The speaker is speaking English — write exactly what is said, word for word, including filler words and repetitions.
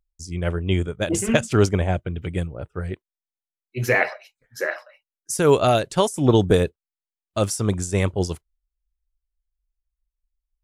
You never knew that that mm-hmm. disaster was going to happen to begin with, right? Exactly, exactly. So uh, tell us a little bit of some examples of